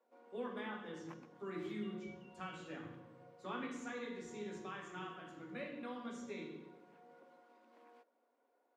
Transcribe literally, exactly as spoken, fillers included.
Florida Baptist for a huge touchdown. So I'm excited to see this Bison offense, but make no mistake,